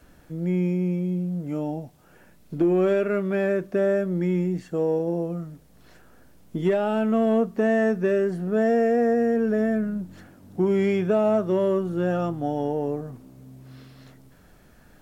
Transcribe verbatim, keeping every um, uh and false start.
Niño, duérmete mi sol, ya no te desvelen cuidados de amor.